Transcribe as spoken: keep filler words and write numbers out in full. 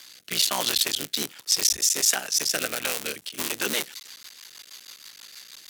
puissance de ces outils. C'est ça, c'est ça la valeur de, qui est donnée.